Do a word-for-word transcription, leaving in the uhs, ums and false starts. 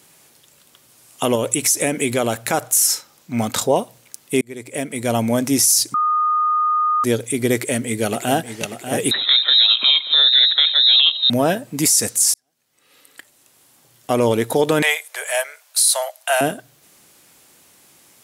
Alors, xm égale à quatre moins trois, ym égale à moins dix, dire ym égale à un, euh, moins dix-sept. Alors, les coordonnées de m sont un,